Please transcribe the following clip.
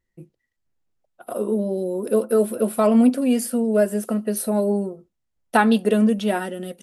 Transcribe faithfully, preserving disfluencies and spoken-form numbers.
O, eu, eu, eu falo muito isso, às vezes, quando o pessoal tá migrando de área, né?